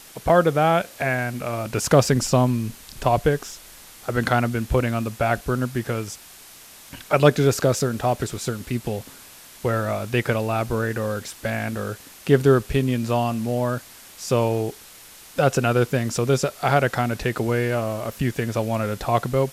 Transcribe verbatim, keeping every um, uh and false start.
a part of that and uh, discussing some topics I've been kind of been putting on the back burner because I'd like to discuss certain topics with certain people where uh, they could elaborate or expand or give their opinions on more. So that's another thing. So this, I had to kind of take away uh, a few things I wanted to talk about,